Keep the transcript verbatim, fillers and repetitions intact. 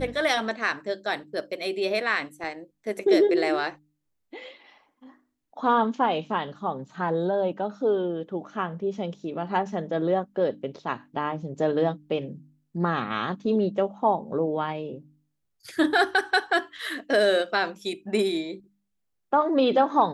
ฉันก็เลยเอามาถามเธอก่อนเผื่อเป็นไอเดียให้หลานฉันเธอจะเกิดเป็นอะไรวะ ความใฝ่ฝันของฉันเลยก็คือทุกครั้งที่ฉันคิดว่าถ้าฉันจะเลือกเกิดเป็นสัตว์ได้ฉันจะเลือกเป็นหมาที่มีเจ้าของรวย เออความคิดดี ต้องมีเจ้าของ